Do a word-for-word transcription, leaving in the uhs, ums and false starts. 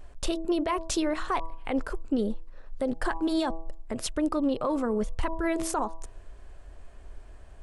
Take me back to your hut and cook me, then cut me up and sprinkle me over with pepper and salt.